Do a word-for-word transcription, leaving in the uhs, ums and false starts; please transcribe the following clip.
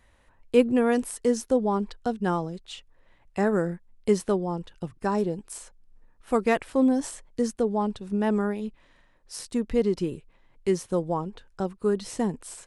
Ignorance is the want of knowledge. Error is the want of guidance. Forgetfulness is the want of memory. Stupidity is the want of good sense.